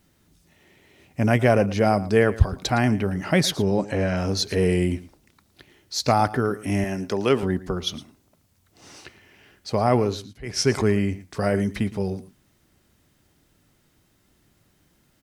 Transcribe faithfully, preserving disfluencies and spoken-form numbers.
And I got a job there part-time during high school as a stocker and delivery person. So I was basically driving people